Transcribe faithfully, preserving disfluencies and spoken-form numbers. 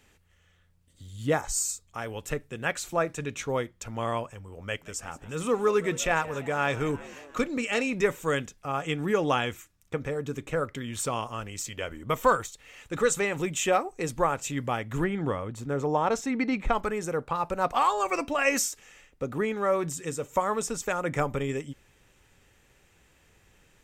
Yes, I will take the next flight to Detroit tomorrow, and we will make this happen. This was a really good chat with a guy who couldn't be any different uh, in real life compared to the character you saw on E C W. But first, the Chris Van Vliet Show is brought to you by Green Roads, and there's a lot of C B D companies that are popping up all over the place, but Green Roads is a pharmacist-founded company that you